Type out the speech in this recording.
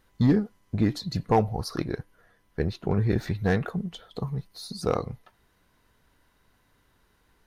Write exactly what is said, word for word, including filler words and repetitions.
Hier gilt die Baumhausregel: Wer nicht ohne Hilfe hineinkommt, hat auch nichts zu sagen.